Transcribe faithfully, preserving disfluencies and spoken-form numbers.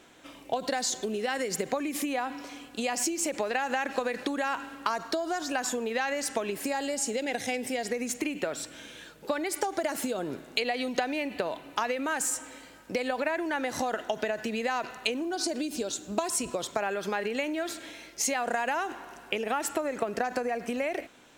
otras unidades de policía y así se podrá dar cobertura a todas las unidades policiales y de emergencias de distritos. Con esta operación, el Ayuntamiento, además de lograr una mejor operatividad en unos servicios básicos para los madrileños, se ahorrará el gasto del contrato de alquiler.